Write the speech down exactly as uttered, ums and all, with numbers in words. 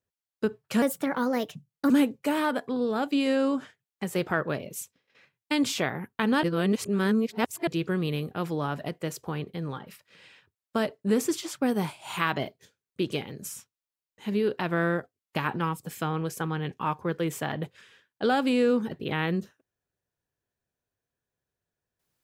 Because they're all like, oh my God, love you, as they part ways. And sure, I'm not going to have a deeper meaning of love at this point in life. But this is just where the habit begins. Have you ever gotten off the phone with someone and awkwardly said, I love you at the end?